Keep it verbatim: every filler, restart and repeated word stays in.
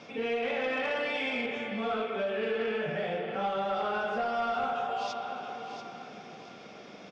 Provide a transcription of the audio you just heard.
मगर है ताजा